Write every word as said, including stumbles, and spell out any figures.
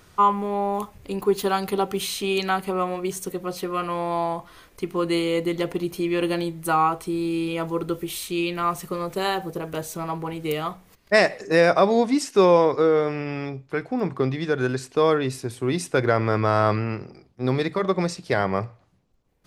in cui c'era anche la piscina, che avevamo visto che facevano tipo de- degli aperitivi organizzati a bordo piscina. Secondo te potrebbe essere una buona idea? Eh, eh, avevo visto ehm, qualcuno condividere delle stories su Instagram, ma mm, non mi ricordo come si chiama.